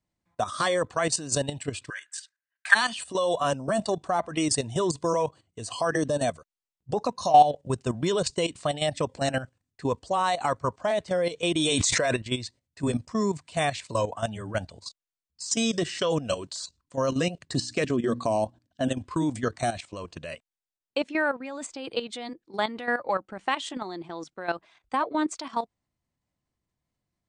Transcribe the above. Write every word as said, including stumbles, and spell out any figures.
the higher prices and interest rates. Cash flow on rental properties in Hillsborough is harder than ever. Book a call with the Real Estate Financial Planner to apply our proprietary eighty-eight strategies to improve cash flow on your rentals. See the show notes for a link to schedule your call and improve your cash flow today. If you're a real estate agent, lender, or professional in Hillsborough that wants to help